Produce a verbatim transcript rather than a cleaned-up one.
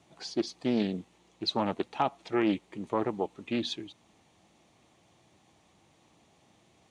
Sistine is one of the top three convertible producers.